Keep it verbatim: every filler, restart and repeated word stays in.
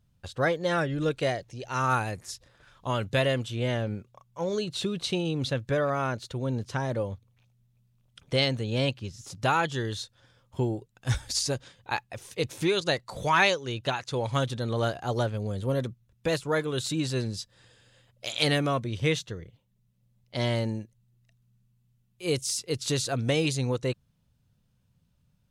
Right now, you look at the odds on BetMGM, only two teams have better odds to win the title than the Yankees. It's the Dodgers who it feels like quietly got to one hundred eleven wins, one of the best regular seasons in M L B history. And it's it's just amazing what they